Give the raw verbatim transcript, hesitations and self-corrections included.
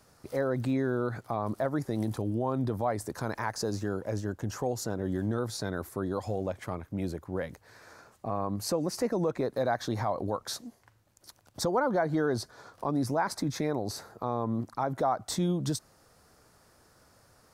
AirGear, um, everything into one device that kind of acts as your, as your control center, your nerve center for your whole electronic music rig. Um, so let's take a look at, at actually how it works. So what I've got here is on these last two channels, um, I've got two just